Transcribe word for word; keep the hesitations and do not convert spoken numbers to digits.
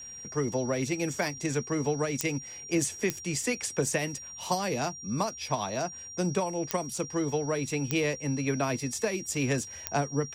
Approval rating. In fact, his approval rating is fifty-six percent higher, much higher than Donald Trump's approval rating here in the United States. He has uh,